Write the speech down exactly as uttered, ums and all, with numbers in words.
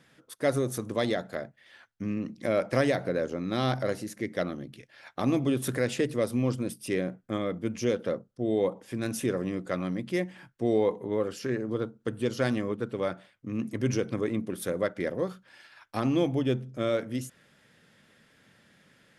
сказываться двояко, трояко даже на российской экономике. Оно будет сокращать возможности бюджета по финансированию экономики, по поддержанию вот этого бюджетного импульса, во-первых. Оно будет вести